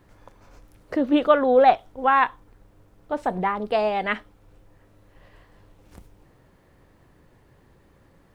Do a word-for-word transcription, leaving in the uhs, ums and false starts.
คือพี่ก็รู้แหละว่าก็สันดานแกนะ